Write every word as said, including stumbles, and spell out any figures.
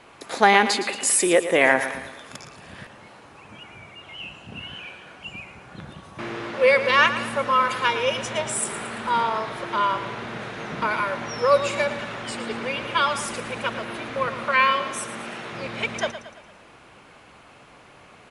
plant, you can see it there. We're back from our hiatus of um, our, our road trip to the greenhouse to pick up a few more crowns. We picked up